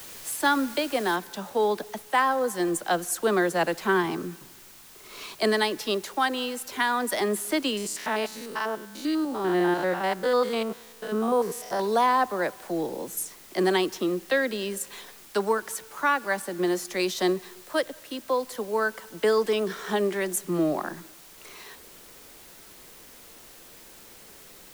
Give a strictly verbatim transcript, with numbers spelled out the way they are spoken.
some big enough to hold thousands of swimmers at a time. In the nineteen twenties, towns and cities tried to outdo one another by building the most elaborate pools. In the nineteen thirties, the Works Progress Administration put people to work building hundreds more.